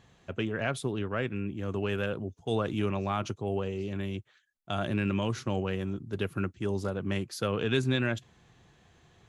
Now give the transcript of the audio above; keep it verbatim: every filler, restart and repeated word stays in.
But you're absolutely right. And, you know, the way that it will pull at you in a logical way, in a, uh, in an emotional way, and the different appeals that it makes. So it is an interesting